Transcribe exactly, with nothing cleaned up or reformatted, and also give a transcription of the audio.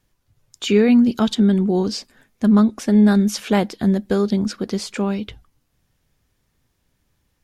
During the Ottoman Wars, the monks and nuns fled and the buildings were destroyed.